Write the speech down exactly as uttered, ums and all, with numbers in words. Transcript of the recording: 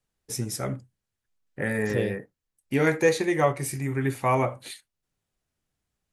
assim, sabe? Sei. E eu até achei legal que esse livro ele fala